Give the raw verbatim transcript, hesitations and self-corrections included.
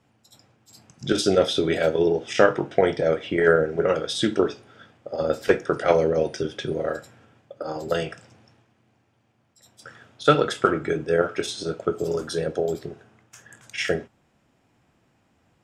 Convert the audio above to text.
just enough so we have a little sharper point out here, and we don't have a super uh, thick propeller relative to our uh, length. So that looks pretty good there. Just as a quick little example, we can shrink